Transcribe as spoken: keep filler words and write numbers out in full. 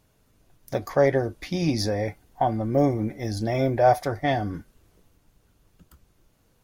The crater Pease on the Moon is named after him.